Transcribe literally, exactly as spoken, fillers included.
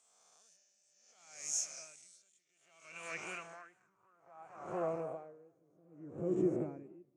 I know, like when a Marty Cooper got coronavirus, some of your coaches got it.